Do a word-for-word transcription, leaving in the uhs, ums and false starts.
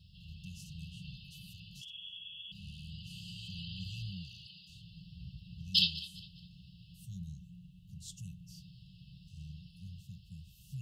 feeling constraints.